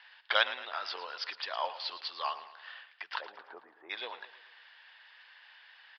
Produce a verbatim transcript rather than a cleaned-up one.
gönnen. Also es gibt ja auch sozusagen Getränke für die Seele und